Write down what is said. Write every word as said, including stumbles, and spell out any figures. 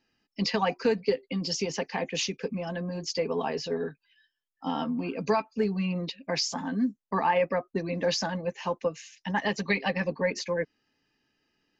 until I could get in to see a psychiatrist, she put me on a mood stabilizer. Um, we abruptly weaned our son, or I abruptly weaned our son with help of, and that's a great, I have a great story.